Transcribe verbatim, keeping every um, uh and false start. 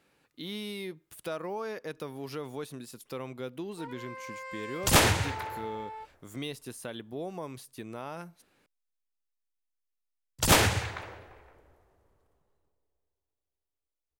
И второе, это уже в восемьдесят втором году, забежим чуть вперед, к, вместе с альбомом «Стена».